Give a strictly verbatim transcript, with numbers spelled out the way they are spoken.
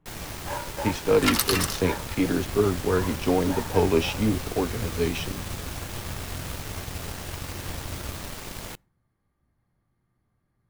He studied in Saint Petersburg, where he joined the Polish Youth Organization.